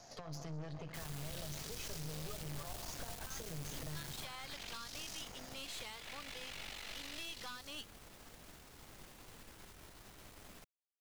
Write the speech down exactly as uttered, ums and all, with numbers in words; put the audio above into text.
Sposta in verticale la striscia blu imposta a sinistra. शैल गाने भी इन्ने शैल होंदे, इन्ने गाने